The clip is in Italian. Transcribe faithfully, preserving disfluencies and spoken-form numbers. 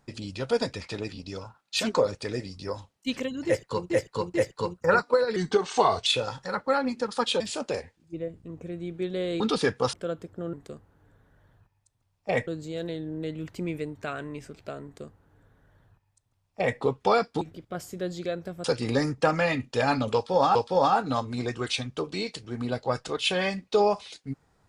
Televideo, presente il televideo? C'è Sì, ancora il televideo? sì, credo di sì, credo Ecco, di sì, ecco, credo di sì, credo ecco, di era sì. quella l'interfaccia, era quella l'interfaccia, pensa a te. Incredibile, incredibile Quanto si è passato? tutta la tecnologia nel- negli ultimi vent'anni soltanto. Ecco, e poi appunto Che che passi da gigante ha fatto. stati lentamente, anno dopo anno, dopo anno, a milleduecento bit, duemilaquattrocento,